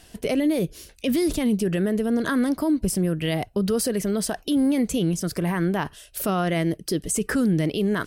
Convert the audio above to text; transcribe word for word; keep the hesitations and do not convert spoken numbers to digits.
Eller nej, vi kanske inte gjorde det, men det var någon annan kompis som gjorde det. Och då så liksom, de sa ingenting som skulle hända förrän typ sekunden innan.